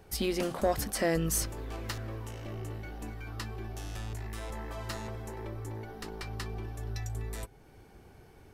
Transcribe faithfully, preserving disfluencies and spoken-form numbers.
using quarter turns.